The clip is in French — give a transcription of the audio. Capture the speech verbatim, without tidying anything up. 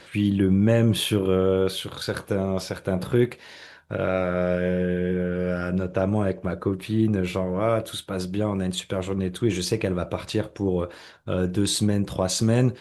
puis le même sur, euh, sur certains, certains trucs. Euh, notamment avec ma copine, genre ah, tout se passe bien, on a une super journée et tout, et je sais qu'elle va partir pour euh, deux semaines, trois semaines,